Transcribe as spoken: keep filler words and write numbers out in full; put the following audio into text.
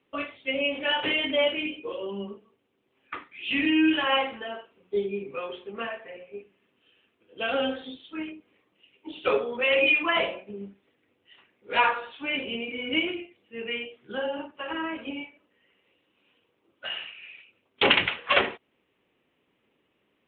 It seems I've been there before. You lighten up for me most of my days. Love so sweet in so many ways. How sweet it is to be loved by you.